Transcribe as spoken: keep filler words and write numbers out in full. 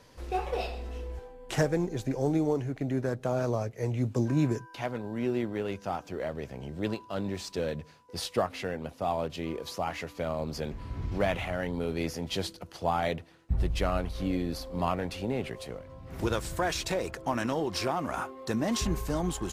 Pathetic. Kevin is the only one who can do that dialogue, and you believe it. Kevin really, really thought through everything. He really understood the structure and mythology of slasher films and red herring movies and just applied the John Hughes modern teenager to it. With a fresh take on an old genre, Dimension Films was